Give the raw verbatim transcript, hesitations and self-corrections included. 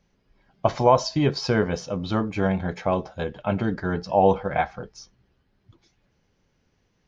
A philosophy of service absorbed during her childhood undergirds all her efforts.